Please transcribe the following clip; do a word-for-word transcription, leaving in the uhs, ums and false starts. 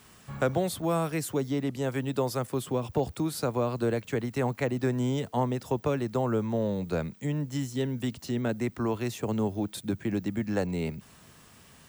Bonsoir et soyez les bienvenus dans Infosoir pour tout savoir de l'actualité en Calédonie, en métropole et dans le monde. Une dixième victime à déplorer sur nos routes depuis le début de l'année.